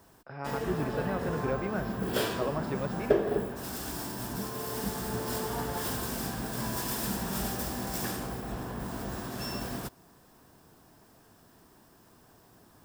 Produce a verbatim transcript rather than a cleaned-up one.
Aku jurusannya oceanografi Mas. Kalau Mas Joko sendiri?